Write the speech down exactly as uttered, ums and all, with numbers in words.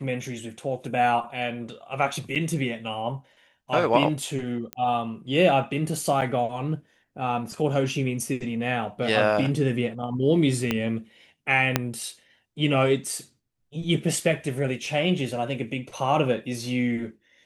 documentaries we've talked about, and I've actually been to Vietnam. I've oh, wow. been to, um, yeah, I've been to Saigon. Um, it's called Ho Chi Minh City now, but yeah. I've been to the Vietnam War Museum, and you know, it's your perspective really changes, and I think a big part of it is you